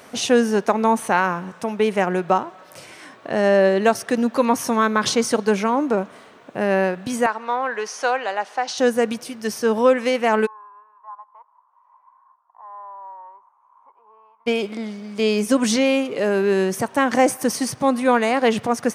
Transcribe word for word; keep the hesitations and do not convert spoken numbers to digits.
choses tendance à tomber vers le bas. Euh, lorsque nous commençons à marcher sur deux jambes, euh, bizarrement, le sol a la fâcheuse habitude de se relever vers le Les, les objets, euh, certains restent suspendus en l'air et je pense que